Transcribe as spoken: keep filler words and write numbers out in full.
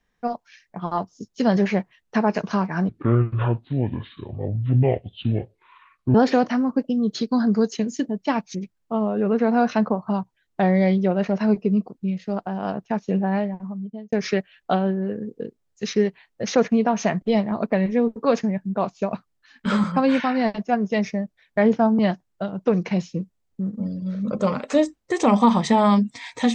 然后基本就是他把整套，然后你跟着他做就行了，无脑做。有的时候他们会给你提供很多情绪的价值，呃，有的时候他会喊口号，呃，有的时候他会给你鼓励说，呃，跳起来，然后明天就是呃，就是瘦成一道闪电，然后我感觉这个过程也很搞笑。他们一方面教你健身，然后一方面呃逗你开心，嗯。嗯，我懂了。这这种的话，好像他